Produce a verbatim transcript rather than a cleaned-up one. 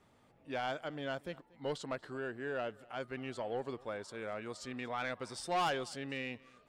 Yeah, I mean, I think most of my career here, I've I've been used all over the place. You know, you'll see me lining up as a slot. You'll see me